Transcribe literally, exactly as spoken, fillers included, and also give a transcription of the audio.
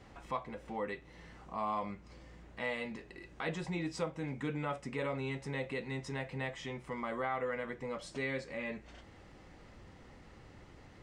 fucking afford it. Um, and I just needed something good enough to get on the internet, get an internet connection from my router and everything upstairs, and